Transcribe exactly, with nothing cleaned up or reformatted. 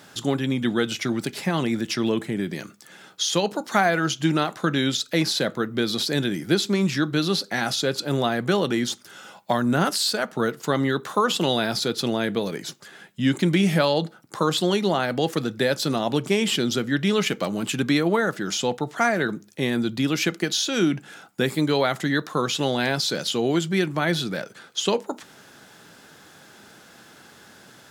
is going to need to register with the county that you're located in. Sole proprietors do not produce a separate business entity. This means your business assets and liabilities are not separate from your personal assets and liabilities. You can be held personally liable for the debts and obligations of your dealership. I want you to be aware, if you're a sole proprietor and the dealership gets sued, they can go after your personal assets. So always be advised of that. Sole proprietor